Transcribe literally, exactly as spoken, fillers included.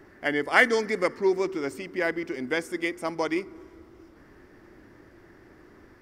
And if I don't give approval to the C P I B to investigate somebody,